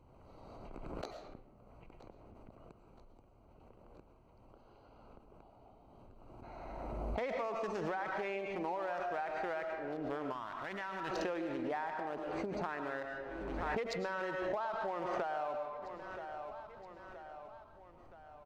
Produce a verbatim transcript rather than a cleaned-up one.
Hey folks, this is Rack James from O R S Rack Direct in Vermont. Right now I'm going to show you the Yakima two-timer hitch-mounted platform style